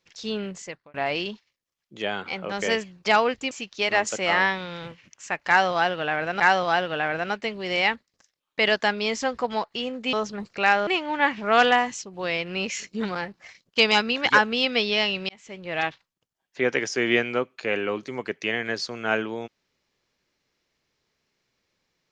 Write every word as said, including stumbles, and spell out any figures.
quince por ahí. Ya, Entonces, ok. ya último siquiera No han se sacado. han sacado algo, la verdad no, sacado algo, la verdad no tengo idea. Pero también son como indie todos mezclados. Tienen unas rolas buenísimas que me- a mí, me- a Fíjate, mí me llegan y me hacen llorar. fíjate que estoy viendo que lo último que tienen es un álbum